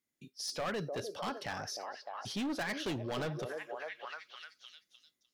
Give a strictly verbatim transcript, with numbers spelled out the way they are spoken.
started this podcast, he was actually one of the